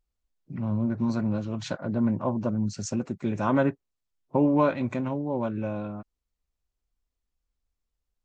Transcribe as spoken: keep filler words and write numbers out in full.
من وجهة نظري إن أشغال شقة ده من أفضل المسلسلات اللي اتعملت. هو إن كان هو ولا